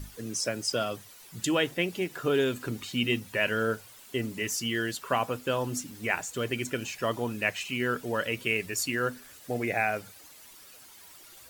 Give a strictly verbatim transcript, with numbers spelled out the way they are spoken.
in the sense of, do I think it could have competed better in this year's crop of films? Yes. Do I think it's going to struggle next year, or A K A this year, when we have